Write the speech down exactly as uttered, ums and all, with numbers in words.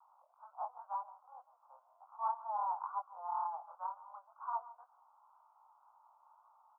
zum Ende seines Lebens hin. Vorher hat er seine musikalische